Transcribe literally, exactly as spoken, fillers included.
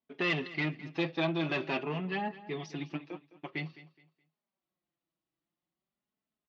Estoy, que- estoy esperando el Deltarune ya, que vamos a salir pronto, por fin.